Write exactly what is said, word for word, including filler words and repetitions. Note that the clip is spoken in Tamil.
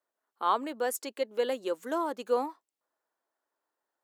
ஆம்னி பஸ் டிக்கெட் விலை எவ்ளோ அதிகம்?